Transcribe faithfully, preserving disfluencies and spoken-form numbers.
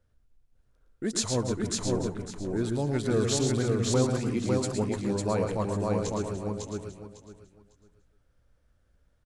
It's hard to be poor, as long as there are so many wealthy idiots one can rely upon for one's living.